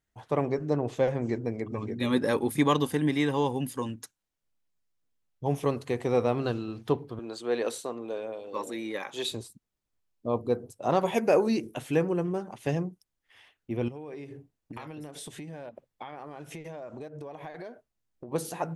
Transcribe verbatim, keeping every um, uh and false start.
محترم جدا وفاهم جدا جدا هو جدا. جامد قوي. وفي برضه فيلم ليه اللي هو هوم فرونت. هوم فرونت كده كده ده من التوب بالنسبه لي اصلا. فظيع. لجيسون. اه بجد انا بحب قوي افلامه لما فاهم يبقى اللي هو ايه، عامل نفسه فيها، عامل عامل فيها بجد ولا حاجه، وبس حد